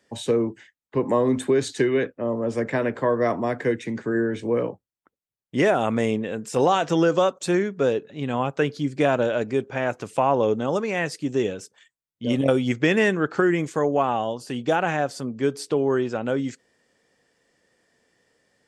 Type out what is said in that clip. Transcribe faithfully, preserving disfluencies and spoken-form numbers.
also put my own twist to it um, as I kind of carve out my coaching career as well. Yeah, I mean, it's a lot to live up to, but, you know, I think you've got a, a good path to follow. Now, let me ask you this. You know, you've been in recruiting for a while, so you got to have some good stories. I know you've